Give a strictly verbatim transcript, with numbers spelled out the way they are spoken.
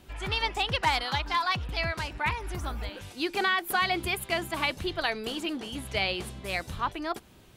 Didn't even think about it. I felt like they were my friends or something. You can add silent discos to how people are meeting these days. They are popping up